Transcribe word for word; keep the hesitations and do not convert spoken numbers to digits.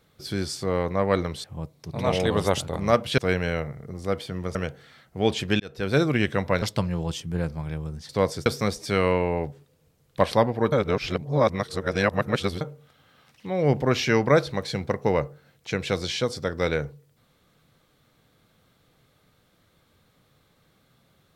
В связи с Навальным. Вот тут нашли бы за что. Напиши твоими записями в волчий билет. Тебя взяли другие компании? За что мне волчий билет могли выдать? Ситуация. Собственность пошла бы против. Ладно, ну, проще убрать Максима Паркова, чем сейчас защищаться и так далее.